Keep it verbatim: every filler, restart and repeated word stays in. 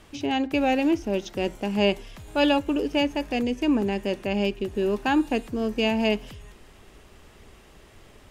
ईशान के बारे में सर्च करता है और लॉकवुड उसे ऐसा करने से मना करता है क्योंकि वो काम खत्म हो गया है।